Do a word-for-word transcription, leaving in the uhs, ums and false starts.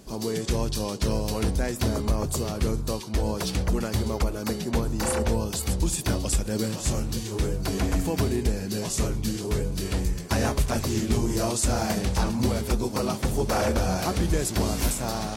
Come on, cho cho cho. Monetize my mouth so I don't talk much. When I get my wanna make you money is a bust. Usita osadebe, Sunday Wednesday. For money nene, Sunday Wednesday. I have to hilo outside. I'm where I go call for bye bye. Happiness one kasa.